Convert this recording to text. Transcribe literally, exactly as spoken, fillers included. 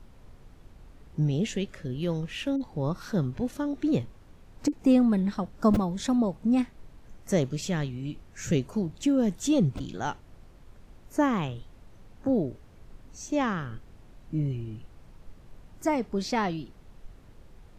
没水可用，生活很不方便。Trước tiên mình học câu mẫu số một nha. 再不下雨，水库就要见底了。再不下雨，再不下雨，